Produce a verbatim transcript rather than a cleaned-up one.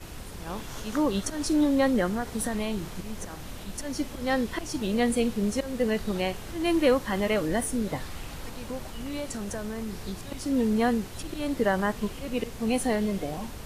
이후 이천십육 년 영화 부산행 이점, 이천십구 년 팔십이 년생 김지영 등을 통해 흥행 배우 반열에 올랐습니다. 그리고 공유의 정점은 이천십육 년 티비엔 드라마 도깨비를 통해서였는데요.